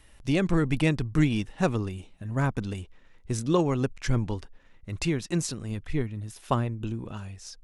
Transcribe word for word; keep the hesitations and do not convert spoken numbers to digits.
The Emperor began to breathe heavily and rapidly. His lower lip trembled, and tears instantly appeared in his fine blue eyes.